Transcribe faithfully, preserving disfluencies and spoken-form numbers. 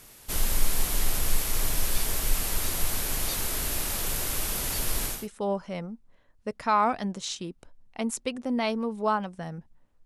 before him the car and the sheep, and speak the name of one of them,